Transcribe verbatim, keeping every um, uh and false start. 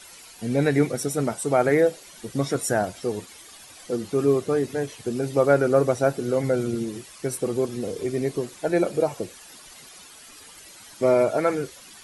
ان انا اليوم اساسا محسوب عليا اتناشر ساعه شغل. قلت له طيب ماشي، بالنسبه بقى للاربع ساعات اللي هم الكستر دول ايدي نيتو، قال لي لا براحتك. فانا